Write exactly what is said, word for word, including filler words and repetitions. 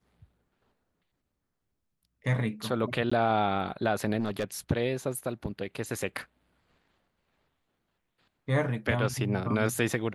Qué rico. Solo que la, la hacen en olla express hasta el punto de que se seca. Qué rico. Pero sí, no, no estoy seguro.